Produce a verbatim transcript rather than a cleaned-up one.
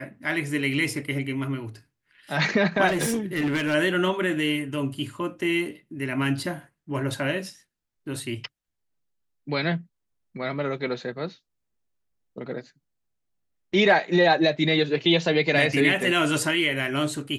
Alex de la Iglesia, que es el que más me gusta. ¿Cuál es el verdadero nombre de Don Quijote de la Mancha? ¿Vos lo sabés? Yo sí. Bueno, bueno, me lo que lo sepas. Lo crees. Mira, le, le atiné yo, es que yo sabía que era ¿Le ese, atinaste? ¿viste? No, yo sabía, era Alonso